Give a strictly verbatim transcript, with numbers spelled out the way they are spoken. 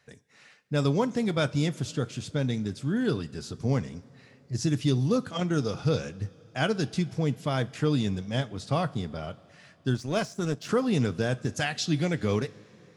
Now, the one thing about the infrastructure spending that's really disappointing is that if you look under the hood, out of the two point five trillion that Matt was talking about, there's less than a trillion of that that's actually going to go to